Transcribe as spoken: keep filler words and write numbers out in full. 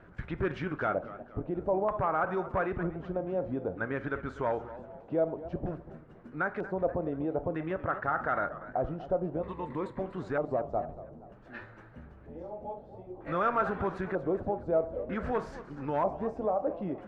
Fiquei perdido, cara, porque ele falou uma parada e eu parei pra refletir na minha vida, na minha vida pessoal, que é, tipo, na questão da pandemia, da pandemia pra cá, cara, a gente tá vivendo no dois ponto zero do WhatsApp. Não é mais um ponto cinco, é dois ponto zero. E você, nós desse lado aqui,